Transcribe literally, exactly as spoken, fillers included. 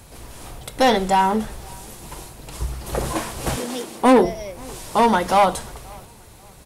To burn him down. Oh, oh my god.